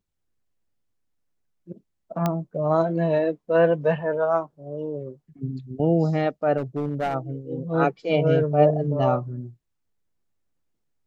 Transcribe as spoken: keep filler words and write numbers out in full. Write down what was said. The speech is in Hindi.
हाँ, कान है पर बहरा हूँ। मुंह है पर गूंगा हूँ, मुंह आंखें हैं पर पर अंधा गूंगा। हूँ।